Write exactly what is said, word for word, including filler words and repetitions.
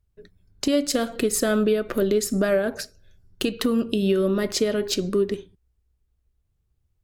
Tye cok ki Zambia Police Barracks ki tung i yo ma cito Djibouti.